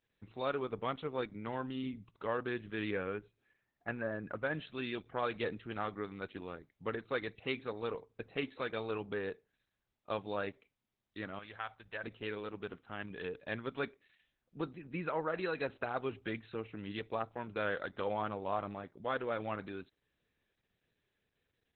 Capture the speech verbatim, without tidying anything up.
flooded with a bunch of like normie garbage videos, and then eventually you'll probably get into an algorithm that you like. But it's like it takes a little, it takes like a little bit of like, you know, you have to dedicate a little bit of time to it. And with like, with these already like established big social media platforms that I, I go on a lot, I'm like, why do I want to do this?